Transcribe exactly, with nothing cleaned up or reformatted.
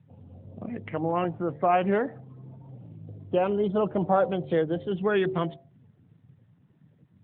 All right, come along to the side here. Down in these little compartments here, this is where your pumps